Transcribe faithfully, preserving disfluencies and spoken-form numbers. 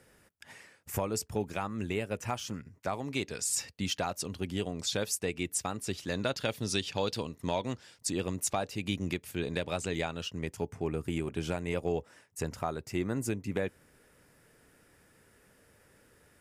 Volles Programm, leere Taschen. Darum geht es. Die Staats- und Regierungschefs der G zwanzig Länder treffen sich heute und morgen zu ihrem zweitägigen Gipfel in der brasilianischen Metropole Rio de Janeiro. Zentrale Themen sind die Welt